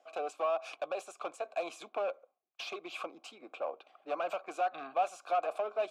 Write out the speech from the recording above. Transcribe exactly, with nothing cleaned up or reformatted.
Das war, dabei ist das Konzept eigentlich super schäbig von E T geklaut. Die haben einfach gesagt, mhm. was ist gerade erfolgreich?